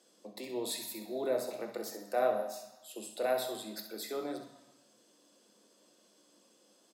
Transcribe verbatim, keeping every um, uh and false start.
motivos y figuras representadas, sus trazos y expresiones